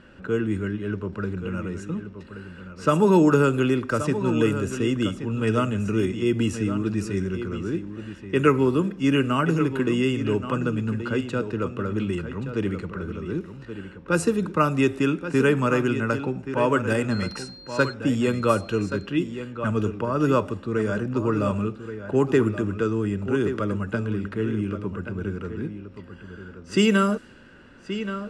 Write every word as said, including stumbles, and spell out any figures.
கேள்விகள் எழுப்பப்படுகின்றன. சமூக ஊடகங்களில் கசிந்துள்ள இந்த செய்தி உண்மைதான் என்று ஏபிசி உறுதி செய்திருக்கிறது. என்ற போதும் இரு நாடுகளுக்கிடையே இந்த ஒப்பந்தம் இன்னும் கைச்சாத்திடப்படவில்லை என்றும் தெரிவிக்கப்படுகிறது. பசிபிக் பிராந்தியத்தில் திரைமறைவில் நடக்கும் பவர் டைனமிக்ஸ், சக்தி இயங்காற்றல் பற்றி நமது பாதுகாப்புத்துறை அறிந்து கொள்ளாமல் கோட்டை விட்டு விட்டதோ என்று பல மட்டங்களில் கேள்வி எழுப்பப்பட்டு வருகிறது. சீனா சீனா